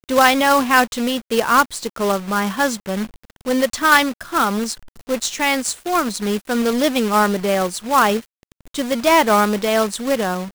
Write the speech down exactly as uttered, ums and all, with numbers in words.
do I know how to meet the obstacle of my husband when the time comes which transforms me from the living Armadale's wife to the dead Armadale's widow.